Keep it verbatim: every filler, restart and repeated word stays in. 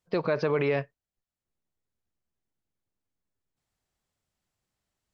तो कैसे बढ़िया है।